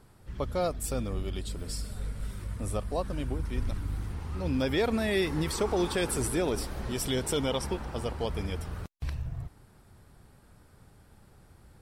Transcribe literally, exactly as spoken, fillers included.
Пока цены увеличились. С зарплатами будет видно. Ну, наверное, не все получается сделать, если цены растут, а зарплаты нет.